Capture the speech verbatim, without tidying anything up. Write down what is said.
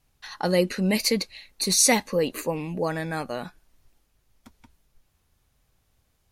Are they permitted to separate from one another?